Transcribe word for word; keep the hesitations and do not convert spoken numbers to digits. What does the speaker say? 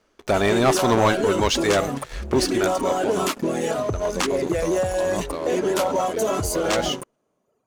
Tehát én azt mondom, hogy, hogy most ilyen plusz kilencven hónap, nem azok azok a, annak a, a, a, a, a, a, a